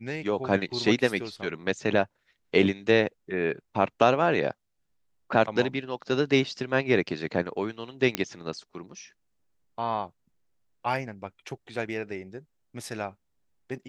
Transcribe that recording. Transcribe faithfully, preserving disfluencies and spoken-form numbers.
Ne Yok ko- hani kurmak şey demek istiyorsan. istiyorum. Mesela elinde e, kartlar var ya. Kartları Tamam. bir noktada değiştirmen gerekecek. Hani oyun onun dengesini nasıl kurmuş? Aa, aynen bak çok güzel bir yere değindin. Mesela ben